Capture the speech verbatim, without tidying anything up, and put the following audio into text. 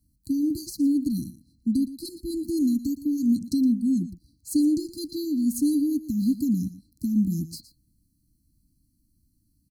ᱠᱟᱣᱰᱤ ᱥᱩᱢᱩᱫ ᱨᱮ ᱫᱚᱠᱠᱷᱤᱱᱯᱚᱱᱛᱷᱤ ᱱᱮᱛᱟ ᱠᱚᱣᱟᱜ ᱢᱤᱫᱴᱮᱱ ᱜᱩᱴ ᱥᱤᱱᱰᱤᱠᱮᱴ ᱨᱮ ᱨᱟᱹᱥᱤᱭᱟᱹ ᱦᱚᱸ ᱛᱟᱦᱮᱸ ᱠᱟᱱᱟ ᱠᱟᱢᱵᱨᱤᱡᱽ।